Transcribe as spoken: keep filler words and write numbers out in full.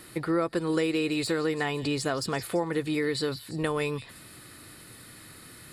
I grew up in the late eighties, early nineties. That was my formative years of knowing